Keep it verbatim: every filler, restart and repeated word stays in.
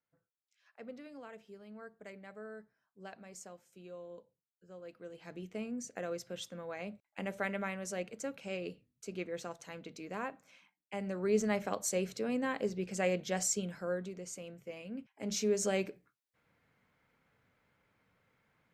I've been doing a lot of healing work, but I never let myself feel the like really heavy things. I'd always push them away. And a friend of mine was like, it's okay to give yourself time to do that. And the reason I felt safe doing that is because I had just seen her do the same thing. And she was like,